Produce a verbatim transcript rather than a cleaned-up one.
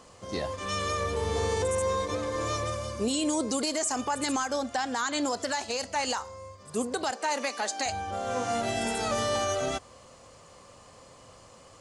ನೀನು ದುಡಿದೆ ಸಂಪಾದನೆ ಮಾಡು ಅಂತ ನಾನೇನು ಒತ್ತಡ ಹೇರ್ತಾ ಇಲ್ಲ, ದುಡ್ಡು ಬರ್ತಾ ಇರ್ಬೇಕಷ್ಟೇ.